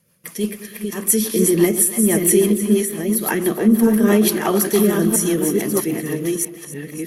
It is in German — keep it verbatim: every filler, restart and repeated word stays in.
hat sich in den letzten Jahrzehnten zu einer umfangreichen Ausdifferenzierung entwickelt.